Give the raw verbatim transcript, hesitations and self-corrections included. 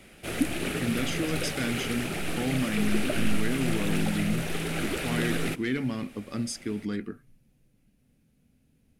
Industrial expansion, coal mining, and railroading required a great amount of unskilled labor.